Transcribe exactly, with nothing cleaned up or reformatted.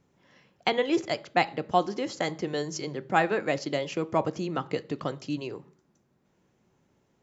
Analysts expect the positive sentiments in the private residential property market to continue